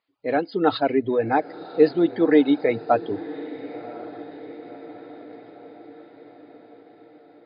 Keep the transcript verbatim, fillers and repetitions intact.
Erantzuna jarri duenak ez du iturririk aipatu.